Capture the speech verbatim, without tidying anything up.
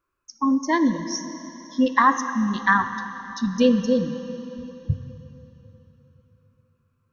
Spontaneous. He asked me out to din din.